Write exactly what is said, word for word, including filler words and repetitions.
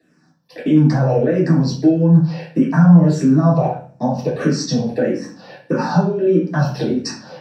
In Talaloega was born the amorous lover of the Christian faith, the holy athlete